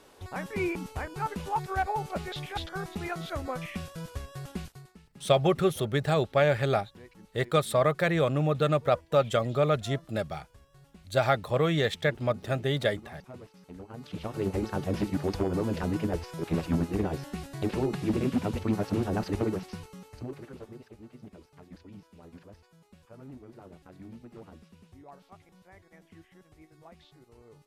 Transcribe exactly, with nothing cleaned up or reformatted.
I mean, I'm not a flopper at all, but this just hurts me on so much. सबुठु सुविधा उपाय हेला एक सरकारी अनुमोदन प्राप्त जंगल जीप नेबा जहा घरोई एस्टेट मध्य देई जाई थाए। You are fucking faggot and you shouldn't even like Scootaloo.